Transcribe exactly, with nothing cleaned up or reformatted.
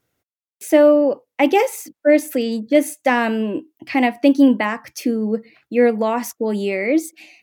So, I guess firstly, just um, kind of thinking back to your law school years,